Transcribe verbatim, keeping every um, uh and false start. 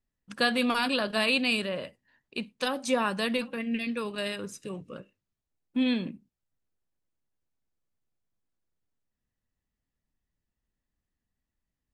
का दिमाग लगा ही नहीं रहे। इतना ज्यादा डिपेंडेंट हो गए उसके ऊपर। हम्म।